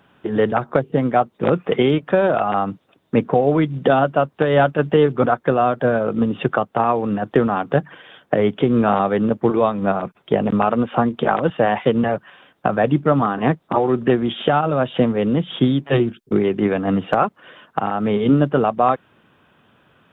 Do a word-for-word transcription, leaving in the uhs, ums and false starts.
ලෙඩක් වශයෙන් ගත්තොත් ඒක මේ කොවිඩ් තත්ත්වය යටතේ ගොඩක් වෙලාවට මිනිස්සු කතා වුනේ නැති වුණාට ඒකෙන් වෙන්න පුළුවන් කියන්නේ මරණ සංඛ්‍යාව සෑහෙන වැඩි ප්‍රමාණයක් අවුරුද්දේ විශාල වශයෙන් වෙන්නේ ශීත ඍතුවේදී වෙන නිසා මේ එන්නත ලබා